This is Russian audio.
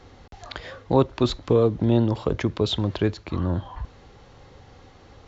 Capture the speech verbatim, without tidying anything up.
отпуск по обмену хочу посмотреть кино